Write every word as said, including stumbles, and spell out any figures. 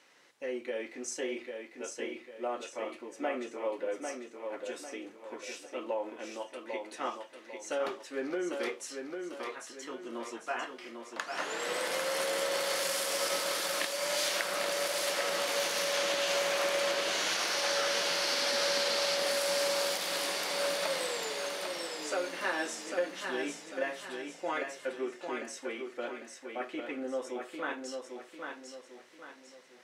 There you go. You can see, you can see larger particles, mainly the rolldowns, have just been pushed along and not picked up. So to remove it, to remove it, I have to tilt the nozzle back. So it has eventually left quite a good clean sweep, but by keeping the nozzle flat,